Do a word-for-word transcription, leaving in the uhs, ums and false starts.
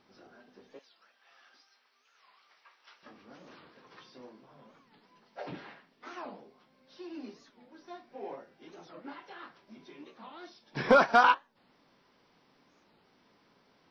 because I have to face my past. I'm running with it for so long. Ow! Jeez, what was that for? It doesn't matter. It's in the past.